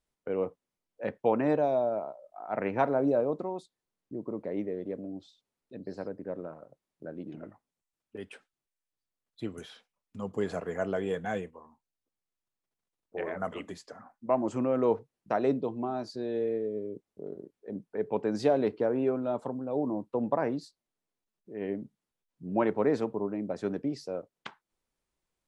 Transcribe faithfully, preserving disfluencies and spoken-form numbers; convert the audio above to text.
pero exponer a, a arriesgar la vida de otros, yo creo que ahí deberíamos empezar a tirar la, la línea, ¿no? De hecho, sí, pues no puedes arriesgar la vida de nadie por, por eh, una protesta. Vamos, uno de los talentos más eh, eh, potenciales que ha habido en la Fórmula uno, Tom Price, eh, muere por eso, por una invasión de pista.